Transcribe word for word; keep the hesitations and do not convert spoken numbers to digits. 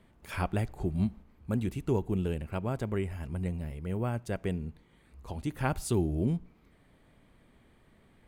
คาร์บแรกคุ้มมันอยู่ที่ตัวคุณเลยนะครับว่าจะบริหารมันยังไงไม่ว่าจะเป็นของที่คาร์บสูง